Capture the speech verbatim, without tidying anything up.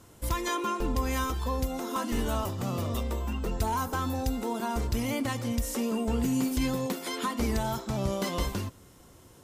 Fanya mambo yako hadi raha. Baba Mungu napenda jinsi ulivyo hadi raha.